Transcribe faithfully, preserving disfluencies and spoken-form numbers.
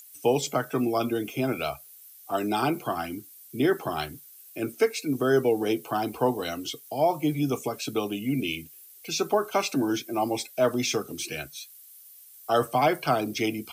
full-spectrum lender in Canada, our non-prime, near-prime, and fixed and variable rate prime programs all give you the flexibility you need to support customers in almost every circumstance. Our five-time J D